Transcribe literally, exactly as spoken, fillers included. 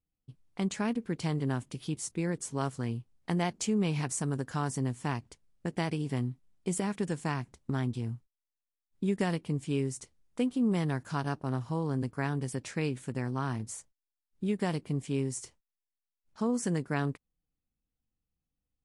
and try to pretend enough to keep spirits lovely, and that too may have some of the cause and effect, but that even is after the fact, mind you. You got it confused, thinking men are caught up on a hole in the ground as a trade for their lives. You got it confused. Holes in the ground